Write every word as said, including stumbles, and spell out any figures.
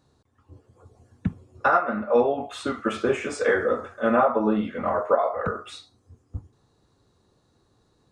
I'm an old superstitious Arab, and I believe in our proverbs.